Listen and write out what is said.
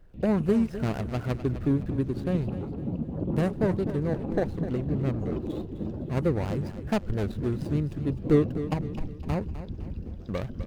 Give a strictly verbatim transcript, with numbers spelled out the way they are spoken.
All these, however, have been proved to be the same. Therefore they cannot possibly be numbers. Otherwise, happiness will seem to be built up out